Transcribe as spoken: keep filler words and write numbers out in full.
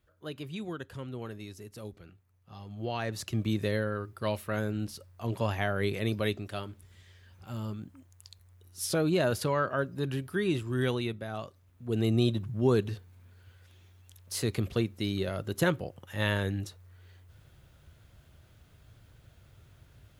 like if you were to come to one of these, it's open. Um, wives can be there, girlfriends, Uncle Harry, anybody can come. Um, so yeah, so our, our the degree is really about when they needed wood to complete the uh, the temple, and